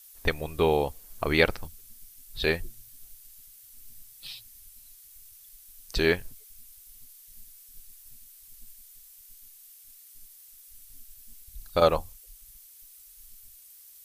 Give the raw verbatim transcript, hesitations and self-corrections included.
de mundo abierto. Sí, sí, claro.